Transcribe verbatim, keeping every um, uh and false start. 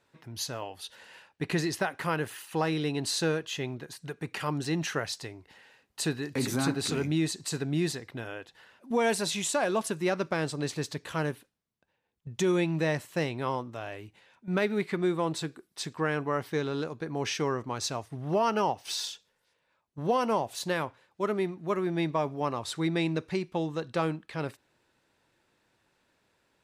themselves, because it's that kind of flailing and searching that that becomes interesting to the exactly. to, to the sort of music to the music nerd. Whereas, as you say, a lot of the other bands on this list are kind of doing their thing, aren't they? Maybe we can move on to to ground where I feel a little bit more sure of myself. One-offs. One-offs. Now, what do we mean, what do we mean by one-offs? We mean the people that don't kind of